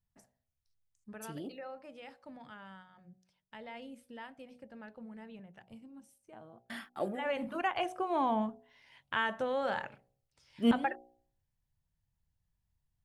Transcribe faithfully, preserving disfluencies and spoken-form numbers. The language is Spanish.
¿verdad? Y Sí. luego que llegas como a, a la isla, tienes que tomar como una avioneta. Es demasiado... La Uh, aventura es como a todo dar. Aparte, mm,